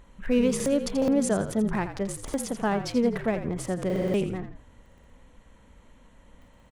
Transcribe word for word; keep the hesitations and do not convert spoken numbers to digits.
Previously obtained results in practice testify to the correctness of the statement.